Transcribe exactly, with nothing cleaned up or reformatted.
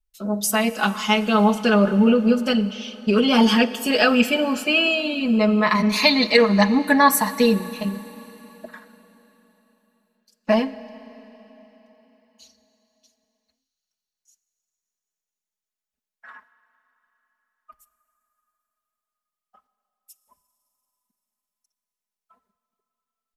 ويب سايت او حاجه وافضل اوريهوله، بيفضل يقول لي على حاجات كتير قوي، فين وفين لما هنحل الايرور ده، ممكن نقعد ساعتين نحل. فاهم؟